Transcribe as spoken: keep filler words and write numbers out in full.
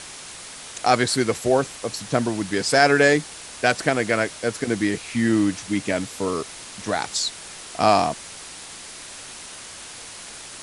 Obviously, the fourth of September would be a Saturday. That's kind of gonna that's gonna be a huge weekend for drafts. Uh,